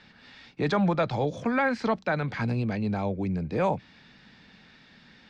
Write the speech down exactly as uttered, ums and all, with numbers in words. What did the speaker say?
예전보다 더욱 혼란스럽다는 반응이 많이 나오고 있는데요.